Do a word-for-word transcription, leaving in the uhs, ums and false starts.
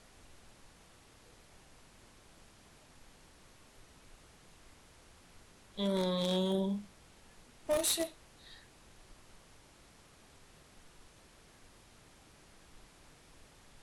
Hum, poxa.